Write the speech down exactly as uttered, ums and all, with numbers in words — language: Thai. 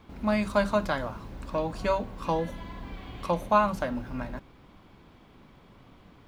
ไม่ค่อยเข้าใจว่ะเขาเคี้ยวเขาเขาคว้างใส่มึงทำไมนะ